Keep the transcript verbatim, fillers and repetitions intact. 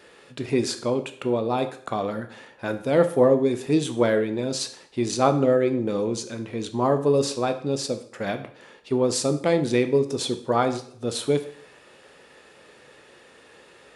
his coat to a like color, and therefore with his wariness, his unerring nose, and his marvelous lightness of tread, he was sometimes able to surprise the swift